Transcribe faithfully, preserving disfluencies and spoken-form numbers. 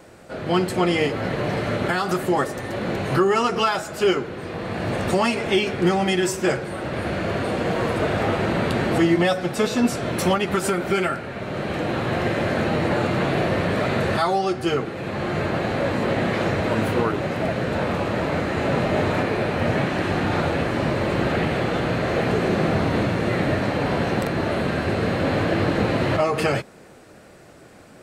one twenty-eight pounds of force. Gorilla Glass two, zero point eight millimeters thick. For you mathematicians, twenty percent thinner. How will it do? one forty. Okay.